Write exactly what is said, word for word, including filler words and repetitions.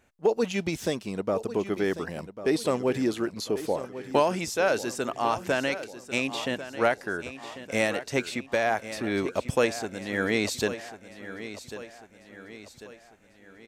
What would you be thinking about the book of Abraham based on what he has written so far? Well, he says it's an authentic, ancient record, and it takes you back to a place in the Near East. And